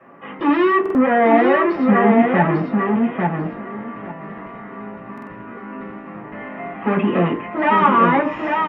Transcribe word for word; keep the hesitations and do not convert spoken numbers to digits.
ninety-seven, ninety-seven. forty-eight. forty-eight.